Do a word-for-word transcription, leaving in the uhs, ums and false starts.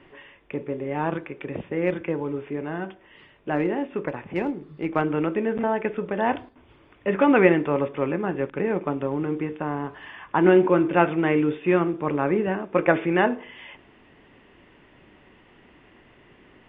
que pelear, que crecer, que evolucionar. La vida es superación. Y cuando no tienes nada que superar, es cuando vienen todos los problemas, yo creo. Cuando uno empieza a no encontrar una ilusión por la vida, porque al final